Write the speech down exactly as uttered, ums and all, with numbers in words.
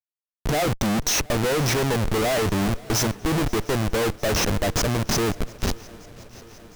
Proud Beach, a rare German variety, is included within bird flesh and by some observers.